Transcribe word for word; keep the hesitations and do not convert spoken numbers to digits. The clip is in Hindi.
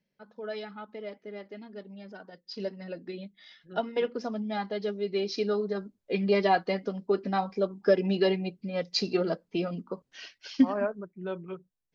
हाँ, थोड़ा यहाँ पे रहते रहते ना गर्मियाँ ज्यादा अच्छी लगने लग गई हैं। अब मेरे को समझ में आता है जब विदेशी लोग जब इंडिया जाते हैं तो उनको इतना मतलब गर्मी गर्मी इतनी अच्छी क्यों लगती है उनको। हाँ यार मतलब